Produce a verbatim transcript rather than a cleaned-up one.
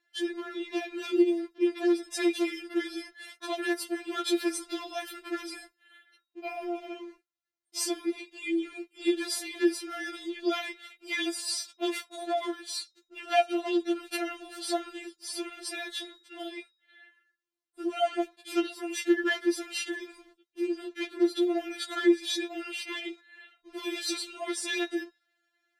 She money and value, because it's taking you crazy. Comments very much if it's no life or crazy. Um, something you, you, you just see this right and you like, yes, of course. You have the little bit of trouble for some reason, satisfaction, money. The love, the from street records on the street. You know, big was doing all this crazy shit on the street. But it's just more sad that